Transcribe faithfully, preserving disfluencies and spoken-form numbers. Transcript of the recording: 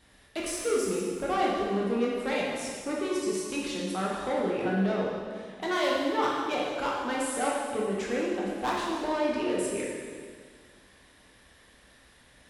Excuse me, but I have been living in France, where these distinctions are wholly unknown, and I have not yet got myself in the train of fashionable ideas here.